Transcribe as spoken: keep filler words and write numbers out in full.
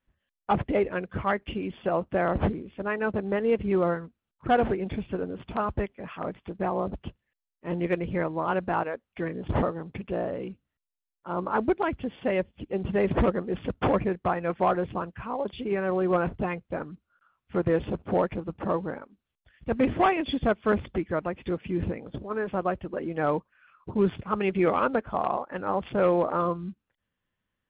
update on CAR T-cell therapies. And I know that many of you are incredibly interested in this topic and how it's developed, and you're going to hear a lot about it during this program today. Um, I would like to say if in today's program is supported by Novartis Oncology, and I really want to thank them for their support of the program. Now, before I introduce our first speaker, I'd like to do a few things. One is I'd like to let you know who's, how many of you are on the call, and also um,